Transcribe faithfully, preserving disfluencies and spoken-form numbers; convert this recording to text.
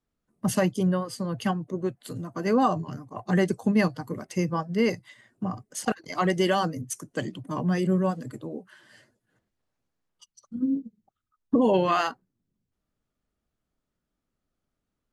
ま、最近のそのキャンプグッズん中では、ま、なんか、あれで米を炊くが定番で、ま、さらにあれでラーメン作ったりとか、ま、色々あんだけどうん。今日は